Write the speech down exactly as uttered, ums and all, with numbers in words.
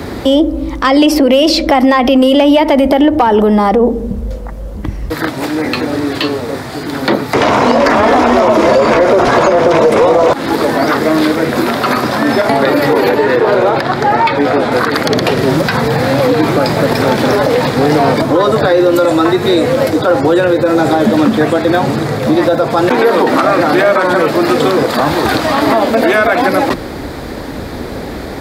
అల్లి సురేష్, కర్నాటి నీలయ్య తదితరులు పాల్గొన్నారు. రోజుకు ఐదు వందల మందికి ఇక్కడ భోజన వితరణ కార్యక్రమం చేపట్టినాం. ఇది గత పన్నెండు